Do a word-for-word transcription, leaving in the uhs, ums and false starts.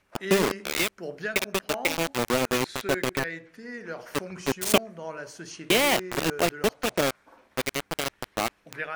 et pour bien comprendre ce qu'a été leur fonction dans la société de leur temps.